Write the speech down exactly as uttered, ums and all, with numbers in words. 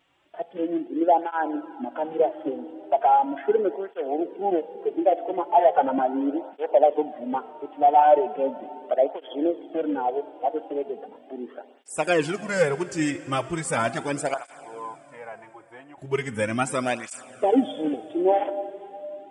ateni ndiliva nani makamira seni saka mushure mekuisa hurukuro kwezingati koma aya kana maviri voka vazobvuma kuti vavaregedze saka iko zvino tisori navo vatosiregedza mapurisa. Saka zviri kureva here kuti mapurisa haachakwanisa kana kuteera nhengo dzenyu kuburikidza nemasamanisi? Saizvino tino